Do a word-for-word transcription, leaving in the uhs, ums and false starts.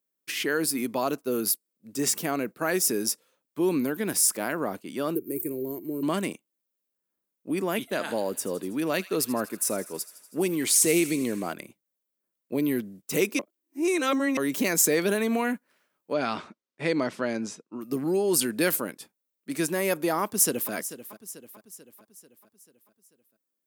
shares that you bought at those discounted prices, boom, they're going to skyrocket. You'll end up making a lot more money. We like yeah. that volatility. We like those market cycles when you're saving your money. When you're taking, you know, or you can't save it anymore. Well, hey, my friends, the rules are different because now you have the opposite effect. Opposite effect. Opposite effect. Opposite effect. Opposite effect.